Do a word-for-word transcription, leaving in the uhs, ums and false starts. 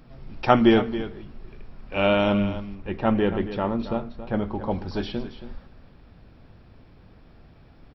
It can be a, um, it can be a big challenge, that chemical composition.